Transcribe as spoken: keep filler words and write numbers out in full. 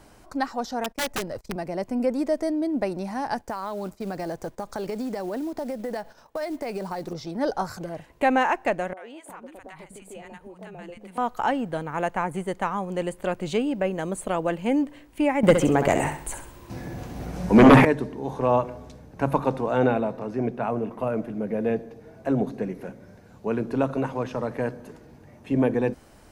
نحو شراكات في مجالات جديدة، من بينها التعاون في مجالات الطاقة الجديدة والمتجددة وإنتاج الهيدروجين الأخضر. كما أكد الرئيس عبد الفتاح السيسي أنه تم الاتفاق أيضا على تعزيز التعاون الاستراتيجي بين مصر والهند في عدة مجالات. ومن ناحية أخرى اتفقت رؤانا على تعظيم التعاون القائم في المجالات المختلفة والانطلاق نحو شراكات في مجالات